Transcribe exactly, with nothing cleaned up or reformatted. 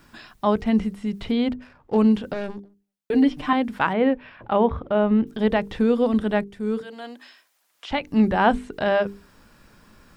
Authentizität und ähm, Persönlichkeit, weil auch ähm, Redakteure und Redakteurinnen checken das, äh,